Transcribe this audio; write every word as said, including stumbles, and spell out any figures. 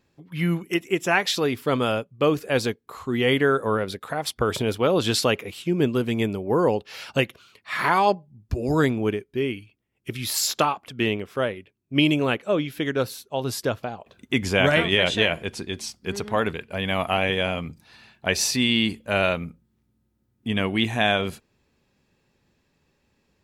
you it, it's actually from a both as a creator or as a craftsperson as well as just like a human living in the world. Like, how boring would it be if you stopped being afraid? Meaning like, oh, you figured us all this stuff out. Exactly. Right? Yeah. Sure. Yeah. It's, it's, it's mm-hmm. a part of it. I, you know, I, um, I see, um, you know, we have